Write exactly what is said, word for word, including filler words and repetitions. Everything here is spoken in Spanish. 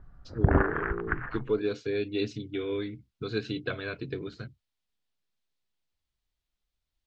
O qué podría ser Jesse Joy. No sé si también a ti te gusta.